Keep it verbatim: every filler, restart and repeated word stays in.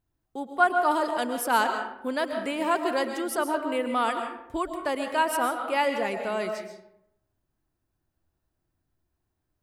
ऊपर कहल अनुसार हुनक देहक रज्जुसभक निर्माण फुट तरीकासँ कयल जाइत अछि।